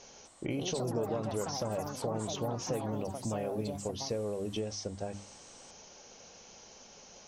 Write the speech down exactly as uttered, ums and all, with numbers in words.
Each oligoid underside forms one segment of myelin for several adjacent axes.